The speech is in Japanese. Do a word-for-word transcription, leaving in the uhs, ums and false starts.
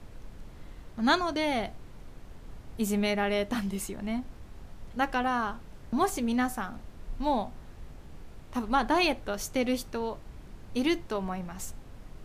なのでいじめられたんですよね。だからもし皆さんも多分まあダイエットしてる人いると思います。